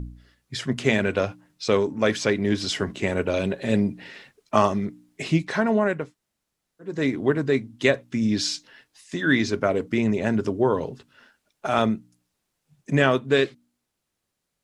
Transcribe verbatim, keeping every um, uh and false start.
He's from Canada. So LifeSite News is from Canada. And, and um, he kind of wanted to, where did they, where did they get these theories about it being the end of the world? Um, now that